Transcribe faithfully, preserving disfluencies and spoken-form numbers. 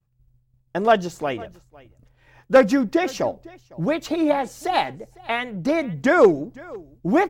and legislative. The judicial, which he has said and did do with